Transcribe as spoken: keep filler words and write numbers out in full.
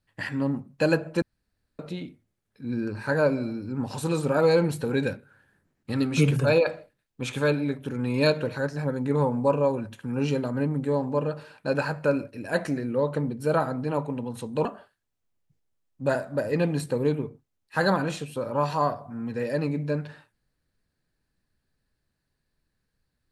احنا تلات دلوقتي الحاجة المحاصيل الزراعية هي مستوردة. يعني مش جدا. كفاية مش كفاية الإلكترونيات والحاجات اللي احنا بنجيبها من بره والتكنولوجيا اللي عمالين بنجيبها من بره. لا، ده حتى ال- الأكل اللي هو كان بيتزرع عندنا وكنا بنصدره بق- بقينا بنستورده. حاجة معلش بصراحة مضايقاني جدا.